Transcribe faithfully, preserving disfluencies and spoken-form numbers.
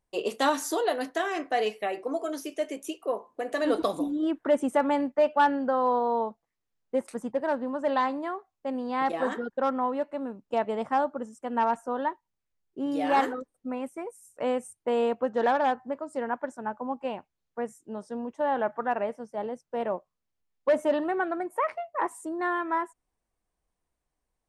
Eh, ¿Estabas sola, no estabas en pareja? ¿Y cómo conociste a este chico? Cuéntamelo todo. Sí, precisamente cuando, despuesito que nos vimos del año, tenía pues ¿Ya? otro novio que, me, que había dejado, por eso es que andaba sola. Y a ¿Ya? los meses, este, pues yo la verdad me considero una persona como que, pues no soy mucho de hablar por las redes sociales, pero pues él me mandó mensaje, así nada más.